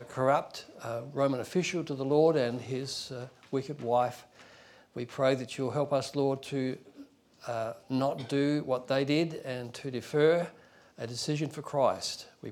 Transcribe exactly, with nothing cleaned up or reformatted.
A corrupt uh, Roman official to the Lord and his uh, wicked wife. We pray that you'll help us, Lord, to uh, not do what they did and to defer a decision for Christ. We